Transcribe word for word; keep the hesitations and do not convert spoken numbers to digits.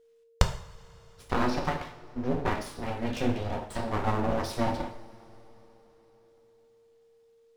Stala se tak vůbec největším výrobcem banánů na světě.